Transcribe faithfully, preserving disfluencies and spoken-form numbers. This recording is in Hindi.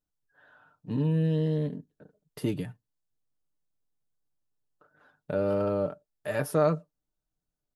हम्म, ठीक है। अ, ऐसा